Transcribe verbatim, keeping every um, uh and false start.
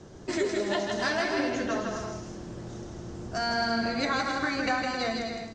I like miniature dolls. Um, if you have free, got it.